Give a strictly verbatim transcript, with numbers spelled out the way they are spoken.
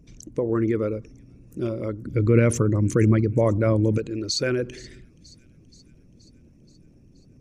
but we're going to give it a, a, a good effort. I'm afraid it might get bogged down a little bit in the Senate.